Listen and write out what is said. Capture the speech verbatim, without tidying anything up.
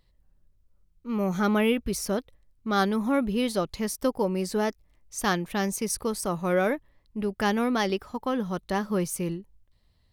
মহামাৰীৰ পিছত মানুহৰ ভিৰ যথেষ্ট কমি যোৱাত ছান ফ্ৰাঞ্চিস্কো চহৰৰ দোকানৰ মালিকসকল হতাশ হৈছিল।